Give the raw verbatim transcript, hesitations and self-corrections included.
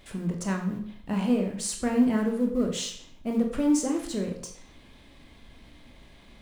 From the town, a hare sprang out of a bush, and the prince after it.